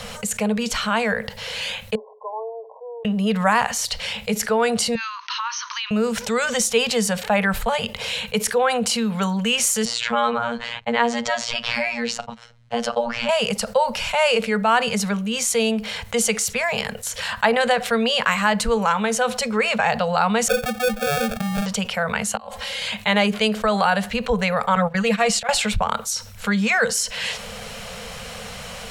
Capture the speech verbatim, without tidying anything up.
It's going to be tired. It's going to need rest. It's going to possibly move through the stages of fight or flight. It's going to release this trauma. And as it does, take care of yourself. That's okay. It's okay if your body is releasing this experience. I know that for me, I had to allow myself to grieve. I had to allow myself to take care of myself. And I think for a lot of people, they were on a really high stress response for years.